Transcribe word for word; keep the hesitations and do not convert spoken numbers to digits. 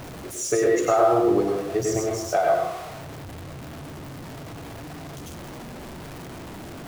Sid traveled with hissing spout.